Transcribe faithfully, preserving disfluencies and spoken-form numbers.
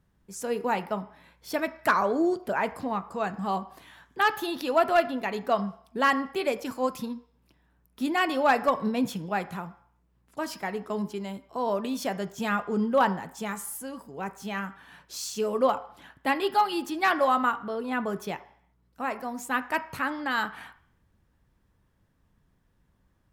所以我会讲，啥物狗都爱看看吼。那天气我都已经甲你讲，难得的即好天，今仔日我会讲毋免穿外套。我是甲你讲真诶，哦，你写得真温暖啊，真舒服啊，真烧热。但你讲伊真正热嘛，无影无食。我会讲三角汤啦。